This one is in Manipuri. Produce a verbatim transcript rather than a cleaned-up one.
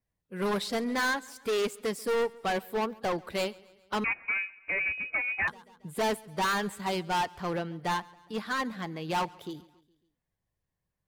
ꯔꯣꯁꯟꯅ ꯁ꯭ꯇꯦꯖꯇꯁꯨ ꯄꯔꯐꯣꯔꯝ ꯇꯧꯈ꯭ꯔꯦ꯫ ꯖꯁ ꯗꯥꯟꯁ ꯍꯥꯏꯕ ꯊꯧꯔꯝꯗ ꯏꯍꯥꯟ ꯍꯥꯟꯅ ꯌꯥꯎꯈꯤ꯫